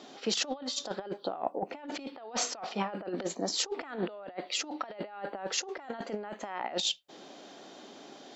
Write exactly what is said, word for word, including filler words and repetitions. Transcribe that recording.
في شغل اشتغلته وكان في توسع في هذا البزنس، شو كان دورك؟ شو قراراتك؟ شو كانت النتائج؟